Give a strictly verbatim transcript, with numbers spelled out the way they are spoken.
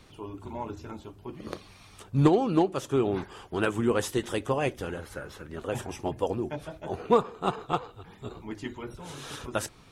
sur comment le sirène se reproduit? Non, non, parce qu'on on a voulu rester très correct. Là, ça, ça deviendrait franchement porno. Moitié poisson. Parce